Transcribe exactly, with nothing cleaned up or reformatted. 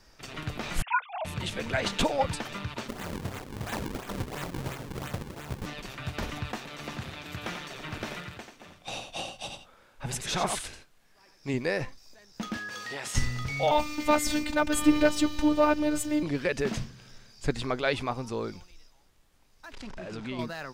Ich bin gleich tot. Oh, oh, oh. Hab ich's geschafft? Nee, ne? Yes. Oh, was für ein knappes Ding. Das Juckpulver hat mir das Leben gerettet. Das hätte ich mal gleich machen sollen. Also gegen